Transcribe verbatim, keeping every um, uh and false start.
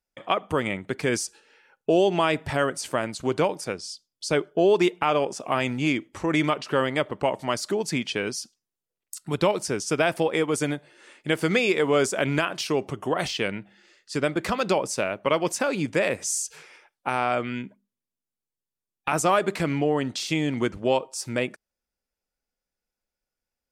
upbringing because all my parents' friends were doctors. So all the adults I knew pretty much growing up, apart from my school teachers, were doctors. So therefore it was an, you know, for me, it was a natural progression to then become a doctor. But I will tell you this, um, as I become more in tune with what makes